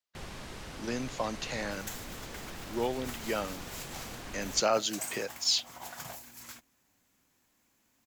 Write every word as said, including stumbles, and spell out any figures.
Lynn Fontanne, Roland Young, and ZaSu Pitts.